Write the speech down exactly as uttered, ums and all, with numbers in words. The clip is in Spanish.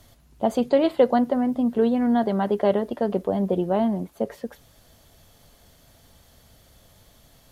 Las historias frecuentemente incluyen una temática erótica que pueden derivar en el sexo explícito.